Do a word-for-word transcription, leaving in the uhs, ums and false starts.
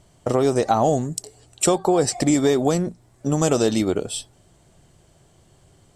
Durante el desarrollo de Aum, Choco escribe buen número de libros.